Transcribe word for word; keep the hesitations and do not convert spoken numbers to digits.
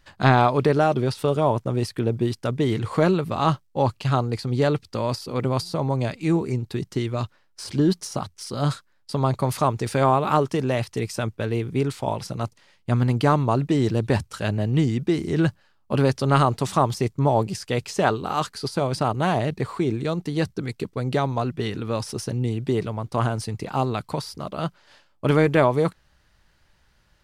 Uh, och det lärde vi oss förra året när vi skulle byta bil själva, och han liksom hjälpte oss, och det var så många ointuitiva slutsatser som man kom fram till. För jag har alltid levt till exempel i villfarelsen att ja, men en gammal bil är bättre än en ny bil. Och du vet, och när han tog fram sitt magiska Excel-ark så såg vi så här, nej, det skiljer inte jättemycket på en gammal bil versus en ny bil om man tar hänsyn till alla kostnader. Och det var ju då vi